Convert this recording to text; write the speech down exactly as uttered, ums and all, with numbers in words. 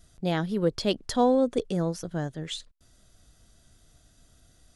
Now he would take toll of the ills of others.